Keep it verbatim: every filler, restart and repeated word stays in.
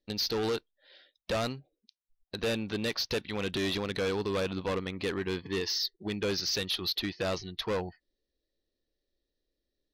install it. Done. And then the next step you want to do is you want to go all the way to the bottom and get rid of this Windows Essentials two thousand twelve.